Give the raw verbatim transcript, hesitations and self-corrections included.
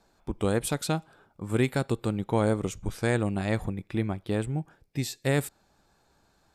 που το έψαξα, βρήκα το τονικό εύρος που θέλω να έχουν οι κλίμακές μου, τις F